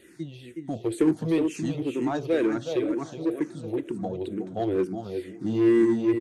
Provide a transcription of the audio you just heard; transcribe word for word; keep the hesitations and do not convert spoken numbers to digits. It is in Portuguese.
Bom, por ser um filme antigo e tudo mais, velho, eu achei, eu achei os efeitos muito bons, muito bom mesmo. E